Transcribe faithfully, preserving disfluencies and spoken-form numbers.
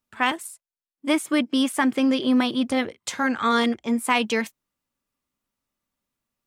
press. This would be something that you might need to turn on inside your